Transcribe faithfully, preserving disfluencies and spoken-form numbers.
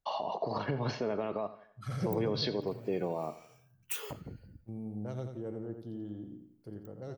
はあ、憧れますね。なかなか、そういうお仕事っていうのは。うん、長くやるべきというか、長